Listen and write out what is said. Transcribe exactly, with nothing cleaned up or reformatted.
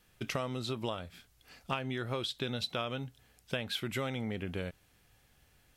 The Traumas of Life. I'm your host, Dennis Dobbin. Thanks for joining me today.